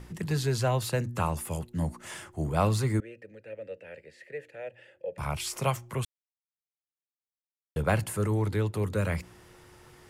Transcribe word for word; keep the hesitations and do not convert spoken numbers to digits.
Deden ze zelfs zijn taalfout nog, hoewel ze geweten moet hebben dat haar geschrift haar op haar strafproces werd veroordeeld door de rechter.